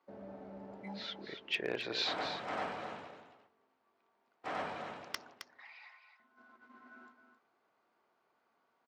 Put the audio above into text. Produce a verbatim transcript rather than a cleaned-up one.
Sweet Jesus.